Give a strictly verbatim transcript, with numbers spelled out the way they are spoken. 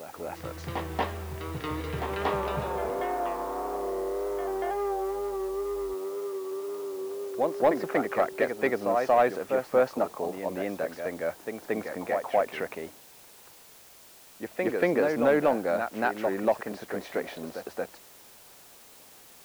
lack of effort. Once, Once the finger crack gets bigger than the size of your first knuckle on the index finger, things can get quite tricky. Your fingers no longer naturally lock into constrictions.